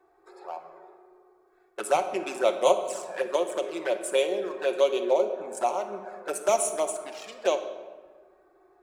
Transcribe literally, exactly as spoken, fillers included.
Er sagt ihm, dieser Gott, er soll von ihm erzählen und er soll den Leuten sagen, dass das, was geschieht, auch